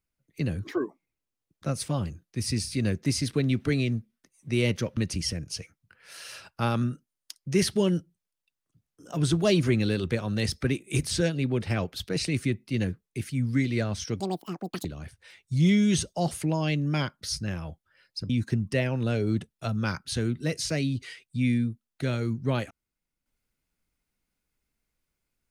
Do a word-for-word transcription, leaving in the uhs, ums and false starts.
you know, true. That's fine. This is, you know, this is when you bring in the AirDrop MIDI sensing. Um, this one, I was wavering a little bit on this, but it, it certainly would help, especially if you, you know, if you really are struggling with, uh, with battery life. Use offline maps now. So you can download a map. So let's say you go, right,